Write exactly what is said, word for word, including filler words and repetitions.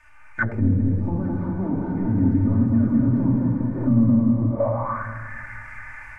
서서히 하고